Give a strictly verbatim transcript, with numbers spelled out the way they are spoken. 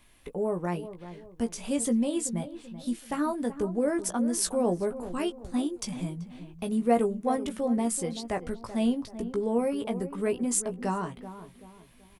or write, but to his amazement, he found that the words on the scroll were quite plain to him, and he read a wonderful message that proclaimed the glory and the greatness of God.